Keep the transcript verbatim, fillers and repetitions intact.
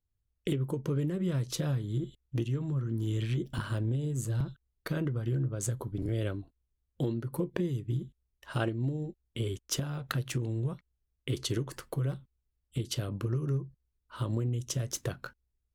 Ebikopo bina bya chai biri omu runyiriri aha meeza kandi bariyo nibaza kubinyweramu. Omu bikopo ebi harimu ekya kacungwa, ekirikutukura, ekya bururu hamwe n'ekya kitaka.